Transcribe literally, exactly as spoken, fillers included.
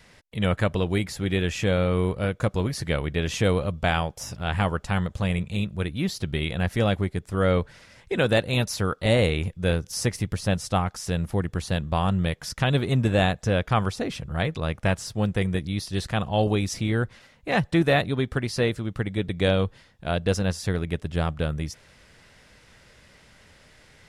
You know, a couple of weeks we did a show, a couple of weeks ago, we did a show about uh, how retirement planning ain't what it used to be. And I feel like we could throw, you know, that answer A, the sixty percent stocks and forty percent bond mix, kind of into that uh, conversation, right? Like that's one thing that you used to just kind of always hear. Yeah, do that. You'll be pretty safe. You'll be pretty good to go. Uh, doesn't necessarily get the job done these